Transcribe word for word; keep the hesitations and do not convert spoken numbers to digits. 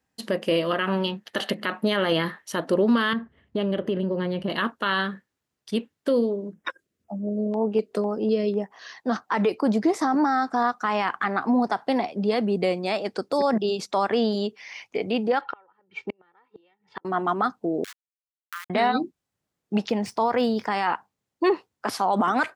Sebagai orang yang terdekatnya lah ya, satu rumah, yang ngerti lingkungannya kayak apa, gitu. Oh gitu, iya iya. Nah adikku juga sama Kak, kayak anakmu, tapi nek dia bedanya itu tuh di story. Jadi dia kalau habis dimarahin sama mamaku, kadang hmm. bikin story kayak, hm kesel banget